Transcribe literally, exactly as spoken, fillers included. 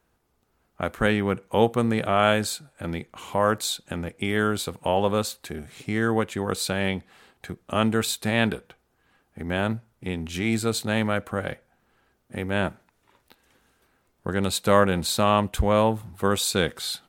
I pray you would open the eyes and the hearts and the ears of all of us to hear what you are saying, to understand it. Amen. In Jesus' name I pray. Amen. We're going to start in Psalm twelve, verse six.